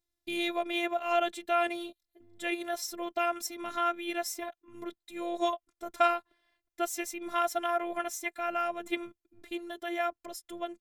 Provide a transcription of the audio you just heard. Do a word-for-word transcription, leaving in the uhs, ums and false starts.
एवमेव आरचितानि जैनस्रोतांसि महावीरस्य मृत्योः तथा तस्य सिंहासनारोहणस्य कालावधिं भिन्नतया प्रस्तुवन्ति।